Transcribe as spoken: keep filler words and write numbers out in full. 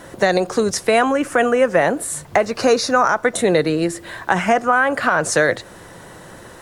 that includes family-friendly events, educational opportunities, a headline concert,